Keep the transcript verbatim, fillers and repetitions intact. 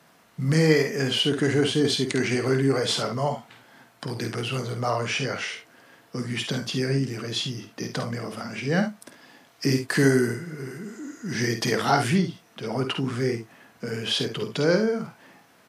Mais ce que je sais, c'est que j'ai relu récemment, pour des besoins de ma recherche, Augustin Thierry, les récits des temps mérovingiens, et que euh, j'ai été ravi de retrouver euh, cet auteur,